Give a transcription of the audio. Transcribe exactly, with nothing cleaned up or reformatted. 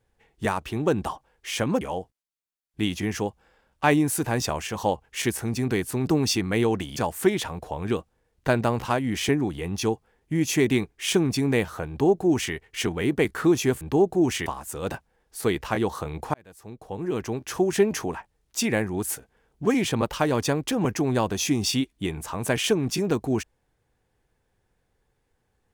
亚平问道：什么理由？丽君说，爱因斯坦小时候是曾经对宗东西没有理教非常狂热，但当他愈深入研究，愈确定圣经内很多故事是违背科学很多故事法则的，所以他又很快地从狂热中抽身出来。既然如此，为什么他要将这么重要的讯息隐藏在圣经的故事